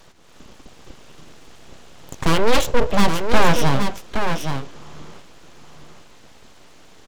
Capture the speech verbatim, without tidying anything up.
Конечно, тоже.